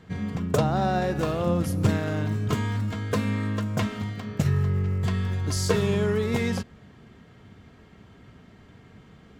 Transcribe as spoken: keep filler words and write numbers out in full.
by those men. A series